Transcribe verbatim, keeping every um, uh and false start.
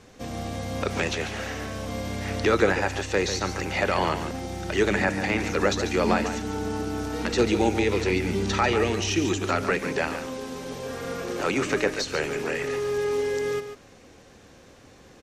Look, Major, you're gonna have to face something head on, or you're gonna have pain for the rest of your life. Until you won't be able to even tie your own shoes without breaking down. No, you forget the swearing and raid.